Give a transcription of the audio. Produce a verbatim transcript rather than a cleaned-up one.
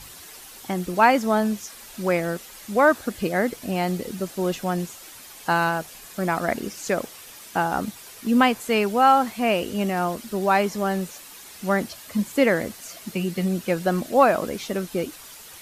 And the wise ones were were prepared, and the foolish ones uh, were not ready. So um, you might say, well, hey, you know, the wise ones weren't considerate. They didn't give them oil. They should have get,